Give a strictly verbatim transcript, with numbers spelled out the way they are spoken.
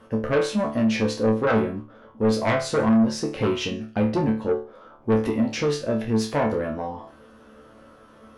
The personal interest of William was also on this occasion identical with the interest of his father-in-law.